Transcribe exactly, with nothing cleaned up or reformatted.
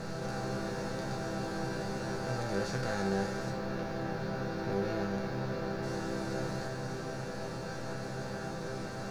ราชการนะ